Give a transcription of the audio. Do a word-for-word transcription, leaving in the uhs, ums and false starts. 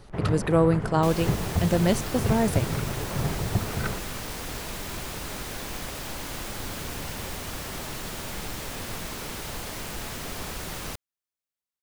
It was growing cloudy, and the mist was rising.